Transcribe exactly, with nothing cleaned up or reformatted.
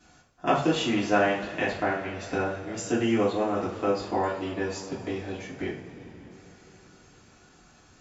After she resigned as Prime Minister, Mister Lee was one of the first foreign leaders to pay her tribute.